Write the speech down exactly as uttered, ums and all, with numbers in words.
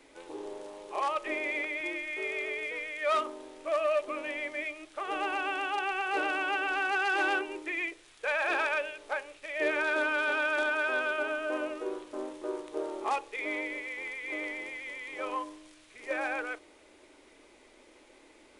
Addio, fiere